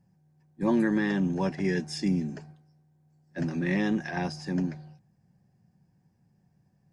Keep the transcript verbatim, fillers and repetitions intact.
younger man what he had seen, and the man asked him